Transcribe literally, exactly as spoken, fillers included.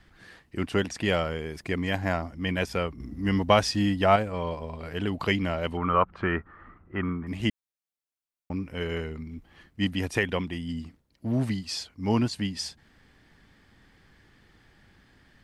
eventuelt sker, sker mere her. Men altså, vi må bare sige, at jeg og, og alle ukrainere er vågnet op til en, en helt... Øh, vi, vi har talt om det i ugevis, månedsvis.